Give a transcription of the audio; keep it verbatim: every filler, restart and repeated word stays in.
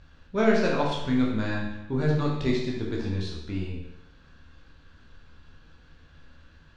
Where is that offspring of man who has not tasted the bitterness of being?